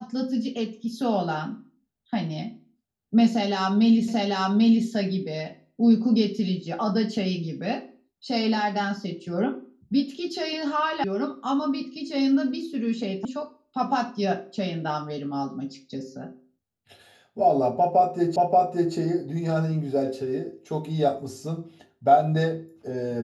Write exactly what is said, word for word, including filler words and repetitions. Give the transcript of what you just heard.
rahatlatıcı etkisi olan, hani mesela Melisela, Melisa gibi, uyku getirici, ada çayı gibi şeylerden seçiyorum. Bitki çayı hala diyorum ama bitki çayında bir sürü şey, çok papatya çayından verim aldım açıkçası. Vallahi papatya, papatya çayı dünyanın en güzel çayı. Çok iyi yapmışsın. Ben de e,